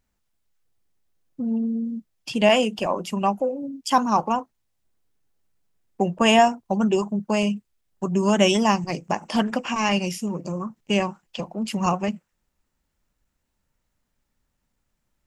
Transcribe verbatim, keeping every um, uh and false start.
Ừm, thì đấy kiểu chúng nó cũng chăm học lắm. Cùng quê á, có một đứa cùng quê, một đứa đấy là ngày bạn thân cấp hai ngày xưa của tớ, kiểu kiểu cũng trùng hợp ấy.